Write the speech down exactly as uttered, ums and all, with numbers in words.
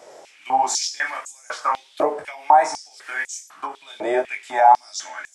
do sistema florestal tropical mais importante do planeta, que é a Amazônia.